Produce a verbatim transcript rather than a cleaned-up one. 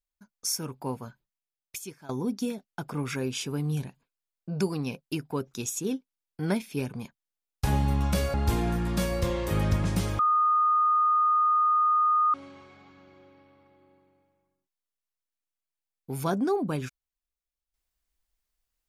Суркова. Психология окружающего мира. Дуня и кот Кисель на ферме. В одном большом